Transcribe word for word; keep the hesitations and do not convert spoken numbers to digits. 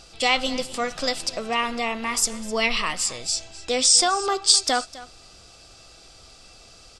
driving the forklift around our massive warehouses. There's so much stock